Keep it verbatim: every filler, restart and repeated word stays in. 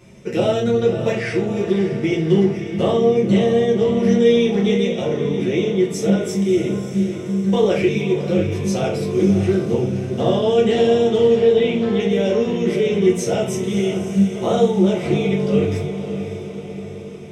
Канул в большую глубину, но не нужны мне ни оружие, ни царские. Положили только царскую жену, но не нужны мне ни оружие, ни царские. Положили только